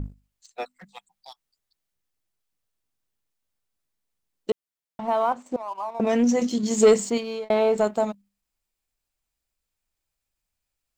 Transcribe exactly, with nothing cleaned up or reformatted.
Relação, mais ou menos sei te dizer se é exatamente.